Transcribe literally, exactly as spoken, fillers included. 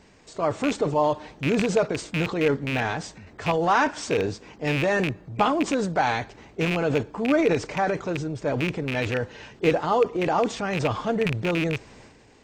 star, first of all, uses up its nuclear mass, collapses, and then bounces back in one of the greatest cataclysms that we can measure. It, out, it outshines one hundred billion